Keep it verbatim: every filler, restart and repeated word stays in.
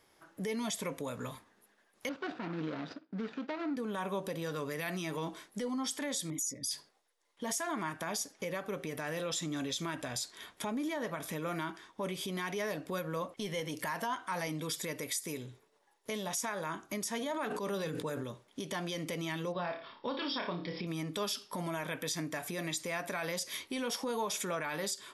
de nuestro pueblo. Estas familias disfrutaban de un largo periodo veraniego de unos tres meses. La Sala Matas era propiedad de los señores Matas, familia de Barcelona originaria del pueblo y dedicada a la industria textil. En la sala ensayaba el coro del pueblo y también tenían lugar otros acontecimientos como las representaciones teatrales y los juegos florales